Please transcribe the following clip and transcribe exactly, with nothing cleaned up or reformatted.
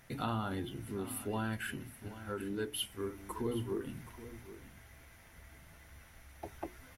Her eyes were flashing, her lips were quivering.